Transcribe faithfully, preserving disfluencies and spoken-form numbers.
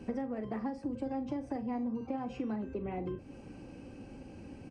अर्जावर दहा सूचकांच्या सह्या नव्हत्या अशी माहिती मिळाली.